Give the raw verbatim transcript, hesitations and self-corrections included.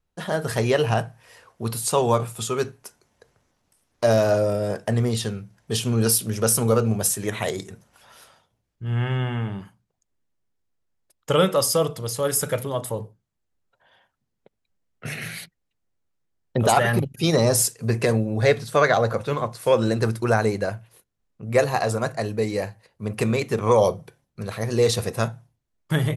احنا نتخيلها وتتصور في صورة آه انيميشن، مش بس مش بس مجرد ممثلين حقيقيين. امم ترى اتأثرت، بس هو لسه كرتون اطفال. انت اصل عارف ان يعني. في ناس بت- كان وهي بتتفرج على كرتون اطفال اللي انت بتقول عليه ده، جالها ازمات قلبية من كمية الرعب من الحاجات اللي هي شافتها.